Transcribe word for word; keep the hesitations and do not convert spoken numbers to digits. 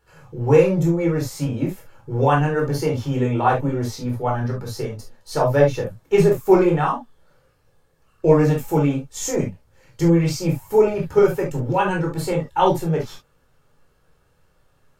When do we receive one hundred percent healing like we receive one hundred percent salvation? Is it fully now? Or is it fully soon? Do we receive fully perfect one hundred percent ultimate